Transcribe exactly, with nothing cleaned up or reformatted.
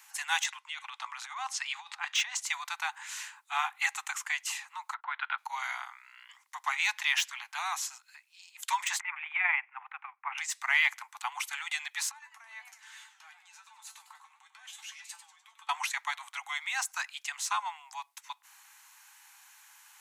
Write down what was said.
иначе тут некуда там развиваться, и вот отчасти вот это, это, так сказать, ну, какое-то такое поповетрие, что ли, да, и в том числе влияет на вот это пожить с проектом, потому что люди написали проект, не задумываются о том, как он будет дальше, слушай, я тебя уйду, потому что я пойду в другое место, и тем самым вот, вот